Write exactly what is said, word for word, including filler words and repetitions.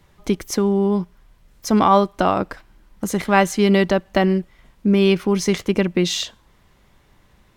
zu, zum Alltag. Also ich weiss wie nicht, ob du dann mehr vorsichtiger bist.